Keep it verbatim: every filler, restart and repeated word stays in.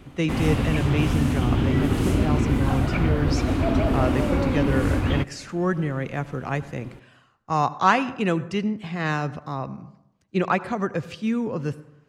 They did an amazing job. They had two thousand volunteers. Uh, they put together an extraordinary effort, I think. Uh, I, you know, didn't have, um, you know, I covered a few of the